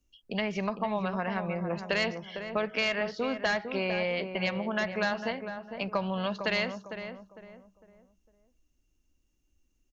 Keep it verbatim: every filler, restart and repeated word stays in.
y nos hicimos como mejores amigos los tres, porque resulta que teníamos una clase en común los tres,